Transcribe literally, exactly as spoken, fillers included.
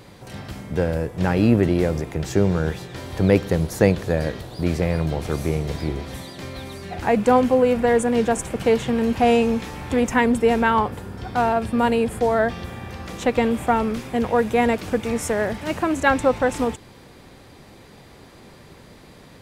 the naivety of the consumers to make them think that these animals are being abused. I don't believe there's any justification in paying three times the amount of money for chicken from an organic producer. It comes down to a personal choice.